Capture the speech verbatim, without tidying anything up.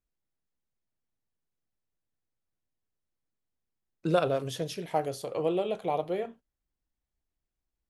لا لا، مش هنشيل حاجة الصراحة، ولا أقول لك العربية.